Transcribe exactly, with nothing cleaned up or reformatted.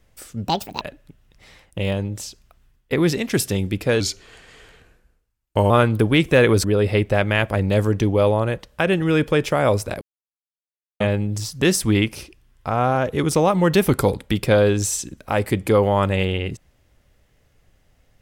begged for that. And it was interesting because on the week that it was really hate that map, I never do well on it. I didn't really play Trials that week. And this week, uh, it was a lot more difficult because I could go on a